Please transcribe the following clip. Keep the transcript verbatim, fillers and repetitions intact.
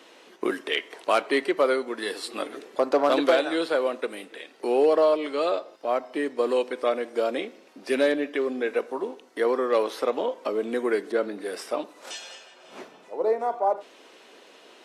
Will take. పార్టీకి పదవి కూడా చేస్తున్నారు. కొంతమంది values I want to maintain. Overall గా పార్టీ బలోపేతానికి గానీ జెన్యూనిటీ ఉండేటప్పుడు ఎవరు అవసరమో అవన్నీ కూడా ఎగ్జామిన్ చేస్తాం. ఎవరైనా పార్టీ